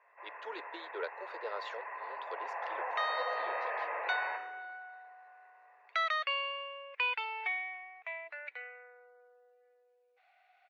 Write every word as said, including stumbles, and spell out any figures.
et tous les pays de la Confédération montrent l'esprit le plus patriotique.